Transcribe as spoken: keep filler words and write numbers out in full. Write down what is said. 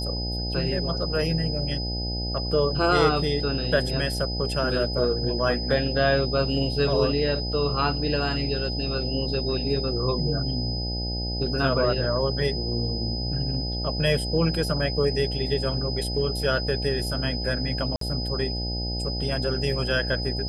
तो, सही ये बात। मतलब रही नहीं गंगे। अब तो हाँ एक अब ही तो टच नहीं में अब। सब कुछ आ जाता बिल्कुल है बिल्कुल, मोबाइल में। पेन ड्राइव बस मुंह से और बोलिए, अब तो हाथ भी लगाने की जरूरत नहीं, बस मुंह से बोलिए, बस हो गया। हम्म, कितना क्या बात बढ़िया। है। और भी हम्म, हम्म, अपने स्कूल के समय को ही देख लीजिए, जब हम लोग स्कूल से आते थे, इस समय गर्मी का मौसम, थोड़ी छुट्टियां जल्दी हो जाया करती थी,